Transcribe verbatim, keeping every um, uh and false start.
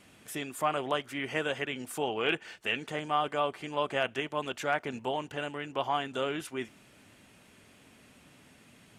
in front of Lakeview Heather heading forward. Then came Argyle Kinloch out deep on the track, and Born Penema in behind those with